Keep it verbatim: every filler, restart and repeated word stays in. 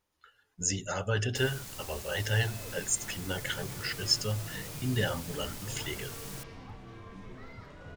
Sie arbeitete aber weiterhin als Kinderkrankenschwester in der ambulanten Pflege.